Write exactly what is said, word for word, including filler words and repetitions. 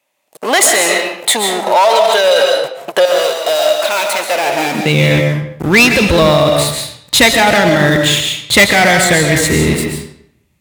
listen to all of the the uh, content that I have there. Read the blogs. Check out our merch. Check out our services.